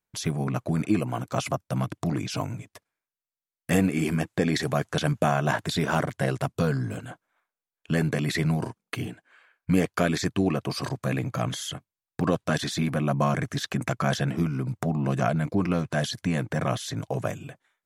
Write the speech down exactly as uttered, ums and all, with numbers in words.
sivuilla kuin ilman kasvattamat pulisongit. En ihmettelisi, vaikka sen pää lähtisi harteilta pöllönä, lentelisi nurkkiin, miekkailisi tuuletusrupelin kanssa, pudottaisi siivellä baaritiskin takaisen hyllyn pulloja ennen kuin löytäisi tien terassin ovelle,